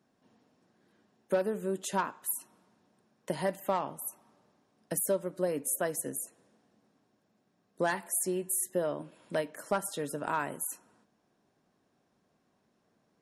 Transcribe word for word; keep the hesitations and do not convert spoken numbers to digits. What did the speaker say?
Brother Vu chops. The head falls. A silver blade slices. Black seeds spill like clusters of eyes.